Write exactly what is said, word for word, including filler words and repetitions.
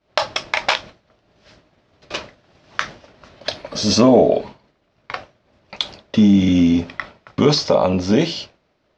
So, die Bürste an sich